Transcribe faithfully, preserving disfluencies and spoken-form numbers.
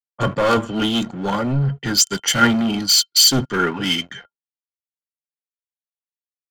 Above League One is the Chinese Super League.